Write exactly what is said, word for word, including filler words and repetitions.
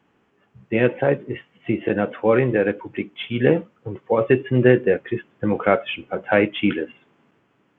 Derzeit ist sie Senatorin der Republik Chile und Vorsitzende der Christdemokratischen Partei Chiles.